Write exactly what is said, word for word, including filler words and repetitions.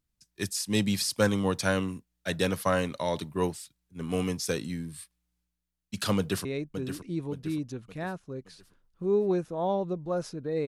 it's maybe spending more time identifying all the growth in the moments that you've become a different, a different evil a different, deeds of Catholics who, with all the blessed aid